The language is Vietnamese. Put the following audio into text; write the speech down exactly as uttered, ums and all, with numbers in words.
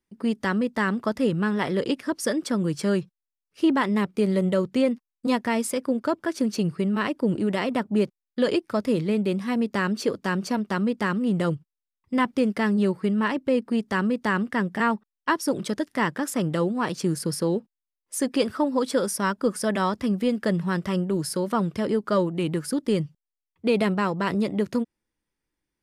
Q tám mươi tám có thể mang lại lợi ích hấp dẫn cho người chơi. Khi bạn nạp tiền lần đầu tiên, nhà cái sẽ cung cấp các chương trình khuyến mãi cùng ưu đãi đặc biệt, lợi ích có thể lên đến hai mươi tám triệu tám trăm tám mươi tám nghìn đồng. Nạp tiền càng nhiều khuyến mãi P Q tám mươi tám càng cao, áp dụng cho tất cả các sảnh đấu ngoại trừ xổ số. Sự kiện không hỗ trợ xóa cược, do đó thành viên cần hoàn thành đủ số vòng theo yêu cầu để được rút tiền. Để đảm bảo bạn nhận được thông